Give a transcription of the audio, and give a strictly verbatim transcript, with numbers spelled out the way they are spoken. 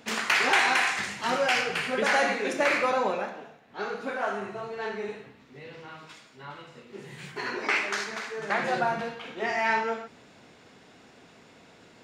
बिस्तारै बिस्तारै गरौँ होला। हाम्रो छोटा आदमी तपाईको नाम के रे? मेरो नाम नामै छैन। काका बहादुर यहाँ हाम्रो